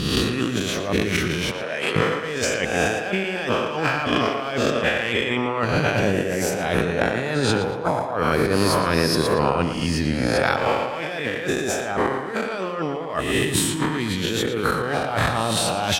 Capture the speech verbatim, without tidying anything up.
Finances are on easy to use app. Oh, yeah, this app. We're going to learn more. It's super easy. Just go to current dot com slash